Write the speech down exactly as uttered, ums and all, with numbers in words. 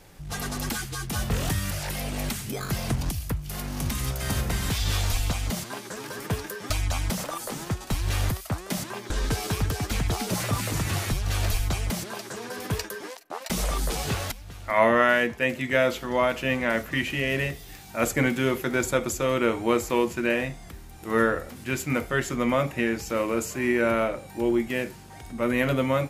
Alright, thank you guys for watching. I appreciate it. That's going to do it for this episode of What Sold Today. We're just in the first of the month here, so let's see uh, what we get by the end of the month.